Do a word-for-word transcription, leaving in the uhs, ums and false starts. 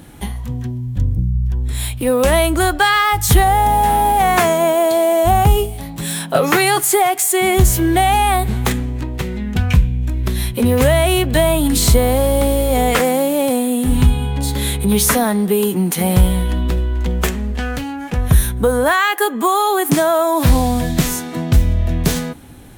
Your Wrangler by trade, a real Texas man, in your Ray-Ban shades, in your sun-beaten tan. But like a bull with no horns,